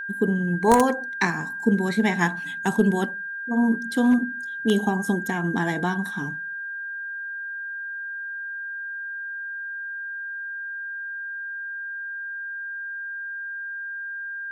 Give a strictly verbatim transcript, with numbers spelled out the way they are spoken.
คุณโบ๊ทอ่าคุณโบ๊ทใช่ไหมคะอ่าคุณโบ๊ทช่วงช่วงมีความทรงจำอะไรบ้างคะ